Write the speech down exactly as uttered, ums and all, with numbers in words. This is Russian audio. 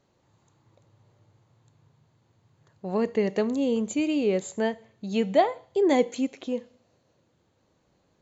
вот это мне интересно еда и напитки